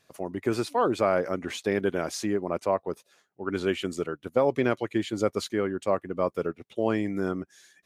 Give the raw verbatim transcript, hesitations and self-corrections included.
platform, because as far as I understand it and I see it when I talk with organizations that are developing applications at the scale you're talking about, that are deploying them